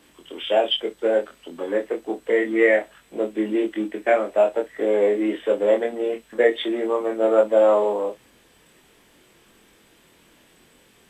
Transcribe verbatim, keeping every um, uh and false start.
като Шашката, като балета Копелия на Билип и така нататък. И съвременни вечери имаме на Радал.